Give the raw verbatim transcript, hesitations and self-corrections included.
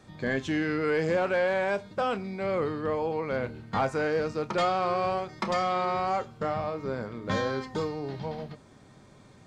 Can't you hear that thunder rolling? I say it's a dark cloud rising. Let's go home.